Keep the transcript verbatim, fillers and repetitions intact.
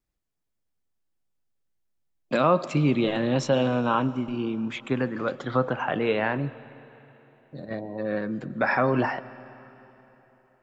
اه كتير، يعني مثلا انا عندي مشكله دلوقتي الفتره الحاليه يعني. أه بحاول